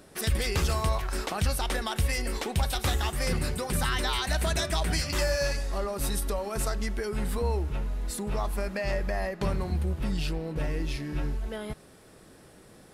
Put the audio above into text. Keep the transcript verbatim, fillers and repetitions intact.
C'est pigeon, un jour ça fait mal fin, ou pas ça fait café, donc ça y a, les fois de campiller. Alors si c'est toi, ouais ça qui peut il faut, sous café bébé, bon homme pour pigeon, ben je.